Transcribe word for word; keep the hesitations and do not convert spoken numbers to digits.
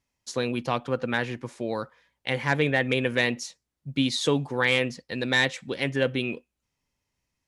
wrestling. We talked about the matches before, and having that main event be so grand, and the match ended up being